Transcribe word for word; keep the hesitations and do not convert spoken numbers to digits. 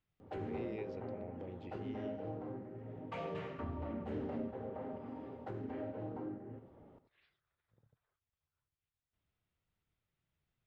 Beleza, tomar um banho de rio.